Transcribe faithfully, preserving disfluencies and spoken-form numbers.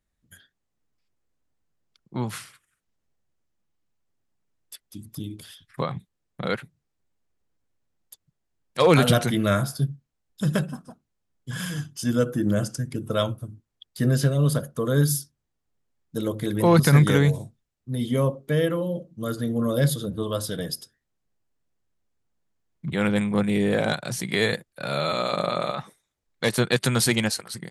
Uf, Tic, tic. fue. A ver. Oh, lo Ah, chuté. latinaste. Sí, latinaste, qué trampa. ¿Quiénes eran los actores de lo que el Oh, viento esta se nunca lo vi. llevó? Ni yo, pero no es ninguno de esos, entonces va a ser este. Yo no tengo ni idea, así que... ah, esto, esto no sé quiénes son, así que...